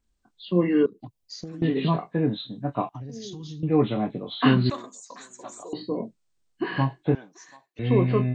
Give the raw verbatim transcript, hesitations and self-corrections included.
そういう、そういう決まってるんですね。なんか、あれです、精進料理じゃないけど、そういう。そうそうそう。決まってるんですか。そう、ちょっと。